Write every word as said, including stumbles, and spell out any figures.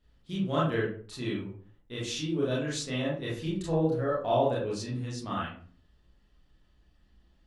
He wondered, too, if she would understand if he told her all that was in his mind.